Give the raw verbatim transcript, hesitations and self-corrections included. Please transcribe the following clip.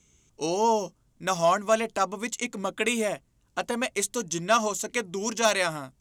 ਓਹ! ਨਹਾਉਣ ਵਾਲੇ ਟੱਬ ਵਿੱਚ ਇੱਕ ਮੱਕੜੀ ਹੈ ਅਤੇ ਮੈਂ ਇਸ ਤੋਂ ਜਿੰਨਾ ਹੋ ਸਕੇ ਦੂਰ ਜਾ ਰਿਹਾ ਹਾਂ।